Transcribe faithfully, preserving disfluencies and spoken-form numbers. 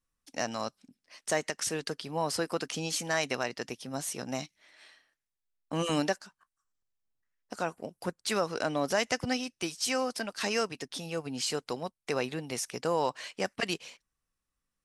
あの、在宅するときもそういうこと気にしないで割とできますよね。うん。だから、だからここっちは、あの、在宅の日って一応その火曜日と金曜日にしようと思ってはいるんですけど、やっぱり